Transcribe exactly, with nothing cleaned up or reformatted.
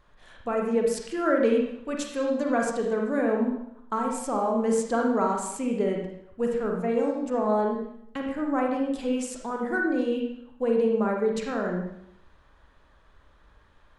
By the obscurity which filled the rest of the room, I saw Miss Dunross seated, with her veil drawn and her writing case on her knee, waiting my return.